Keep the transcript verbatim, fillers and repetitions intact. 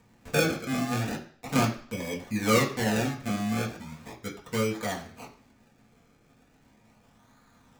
Your phone, it's closed down.